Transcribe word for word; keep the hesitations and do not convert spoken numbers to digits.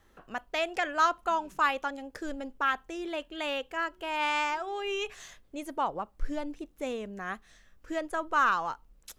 มาเต้นกันรอบกองไฟตอนกลางคืนเป็นปาร์ตี้เล็กๆอะแกอุ้ยนี่จะบอกว่าเพื่อนพี่เจมนะเพื่อนเจ้าบ่าวอะ